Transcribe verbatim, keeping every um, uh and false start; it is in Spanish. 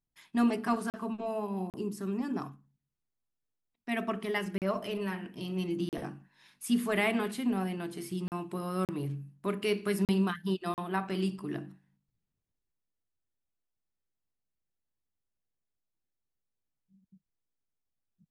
No me causa como insomnio, no, pero porque las veo en la, en el día. Si fuera de noche, no, de noche sí no puedo dormir, porque pues me imagino la película.